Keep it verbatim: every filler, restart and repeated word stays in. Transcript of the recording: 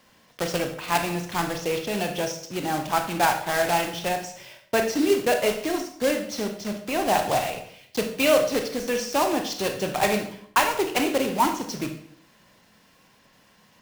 for sort of having this conversation of just, you know, talking about paradigm shifts. But to me, it feels good to, to feel that way, to feel, to because there's so much to, to, I mean, I don't think anybody wants it to be